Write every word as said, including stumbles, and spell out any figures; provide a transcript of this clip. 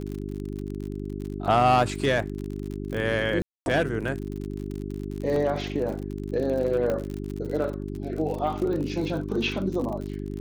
Ah, acho que é. É. Fairview, né? É, acho que é. é era, a Fiorentina tinha três camisas nove.